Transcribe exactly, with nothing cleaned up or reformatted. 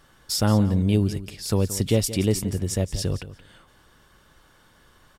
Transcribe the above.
sound and music, so I'd suggest you listen to this episode.